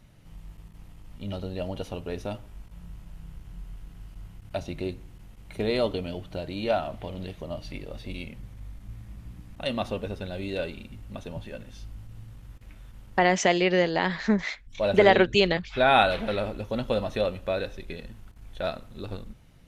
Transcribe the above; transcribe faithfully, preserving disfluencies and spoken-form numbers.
y no tendría mucha sorpresa. Así que creo que me gustaría por un desconocido, así hay más sorpresas en la vida y más emociones. Para salir de la, Para de la salir, rutina. claro, claro, los, los conozco demasiado a mis padres, así que ya los,